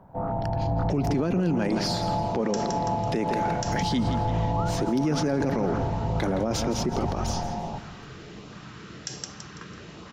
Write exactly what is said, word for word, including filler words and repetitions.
Cultivaron el maíz, poroto, teca, ají, semillas de algarrobo, calabazas y papas.